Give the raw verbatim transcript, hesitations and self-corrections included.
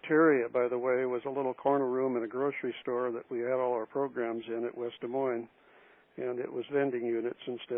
cafeteria, by the way, was a little corner room in a grocery store that we had all our programs in at West Des Moines, and it was vending units instead